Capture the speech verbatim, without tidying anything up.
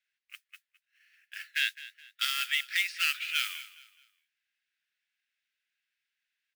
uh, the Pace Off Show.